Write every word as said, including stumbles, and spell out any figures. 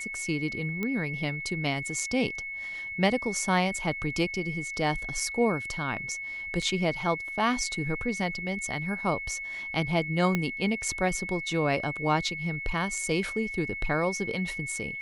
succeeded in rearing him to man's estate. Medical science had predicted his death a score of times, but she had held fast to her presentiments and her hopes, and had known the inexpressible joy of watching him pass safely through the perils of infancy.